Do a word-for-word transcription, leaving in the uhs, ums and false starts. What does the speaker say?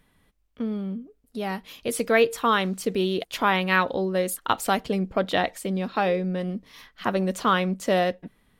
Mm, yeah, it's a great time to be trying out all those upcycling projects in your home and having the time to